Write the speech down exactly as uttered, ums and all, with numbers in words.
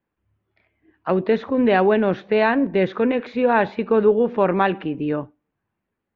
Hauteskunde hauen ostean deskonexioa hasiko dugu formalki, dio.